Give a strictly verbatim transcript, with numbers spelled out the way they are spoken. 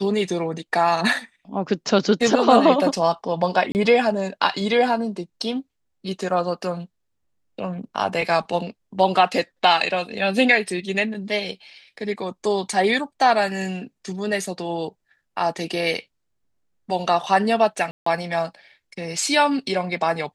돈이 들어오니까 어 그쵸. 그 좋죠. 부분은 일단 좋았고 뭔가 일을 하는 아 일을 하는 느낌이 들어서 좀 좀 '아 내가 뭔 뭔가 됐다.' 이런 이런 생각이 들긴 했는데 그리고 또 '자유롭다.'라는 부분에서도 아 되게 뭔가 관여받지 않고 아니면 그 시험 이런 게 많이 없